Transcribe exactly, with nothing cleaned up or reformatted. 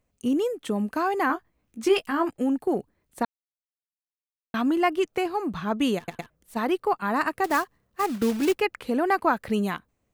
ᱤᱧᱤᱧ ᱪᱚᱢᱠᱟᱣ ᱮᱱᱟ ᱡᱮ ᱟᱢ ᱩᱱᱠᱩ ᱠᱟᱹᱢᱤ ᱞᱟᱹᱜᱤᱫ ᱛᱮᱦᱚᱸᱢ ᱵᱷᱟᱹᱵᱤᱭᱟ ᱾ ᱥᱟᱹᱨᱤ ᱠᱚ ᱟᱲᱟᱜ ᱟᱠᱟᱫᱟ ᱟᱨ ᱰᱩᱯᱞᱤᱠᱮᱴ ᱠᱷᱮᱞᱳᱱᱟ ᱠᱚ ᱟᱹᱠᱷᱨᱤᱧᱟ ᱾